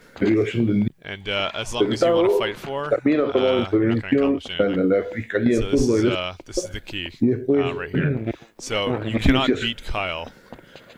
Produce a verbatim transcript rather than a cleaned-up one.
And uh, as long as you want to fight for, uh, you're not going to accomplish anything. So this is, uh, this is the key uh, right here. So you cannot beat Kyle.